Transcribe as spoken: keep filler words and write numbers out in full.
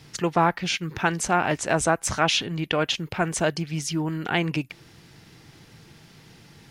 slowakischen Panzer als Ersatz rasch in die deutschen Panzerdivisionen eingegriffen.